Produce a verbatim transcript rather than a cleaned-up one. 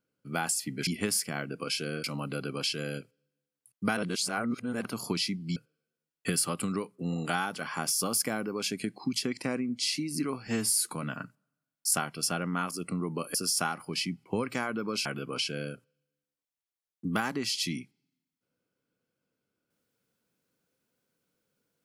وصفی به حس کرده باشه شما داده باشه، بعدش سر میکنه تا خوشی بی حساتون رو اونقدر حساس کرده باشه که کوچکترین چیزی رو حس کنن، سر تا سر مغزتون رو با احساس سرخوشی پر کرده باشه کرده باشه. بعدش چی؟